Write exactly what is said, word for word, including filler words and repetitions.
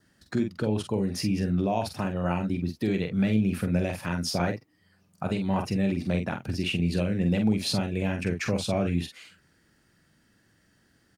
good goal scoring season last time around. He was doing it mainly from the left-hand side. I think Martinelli's made that position his own. And then we've signed Leandro Trossard, who's